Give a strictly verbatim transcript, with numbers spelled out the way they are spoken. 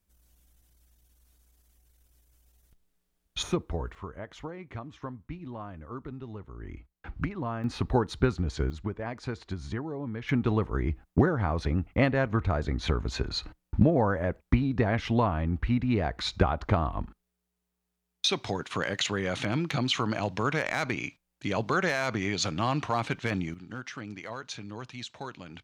Support for X-Ray comes from Beeline Urban Delivery. Beeline supports businesses with access to zero-emission delivery, warehousing, and advertising services. More at b dash line p d x dot com. Support for X-Ray F M comes from Alberta Abbey. The Alberta Abbey is a nonprofit venue nurturing the arts in Northeast Portland